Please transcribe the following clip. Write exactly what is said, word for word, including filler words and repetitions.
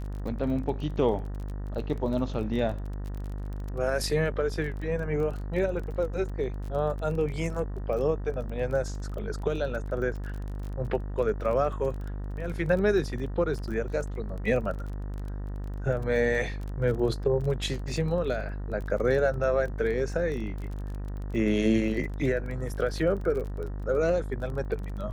Cuéntame un poquito, hay que ponernos al día. Ah, sí, me parece bien, amigo. Mira, lo que pasa es que no, ando bien ocupadote en las mañanas con la escuela, en las tardes un poco de trabajo. Mira, al final me decidí por estudiar gastronomía, hermano. O sea, me, me gustó muchísimo la, la carrera, andaba entre esa y, y, y administración, pero pues la verdad al final me terminó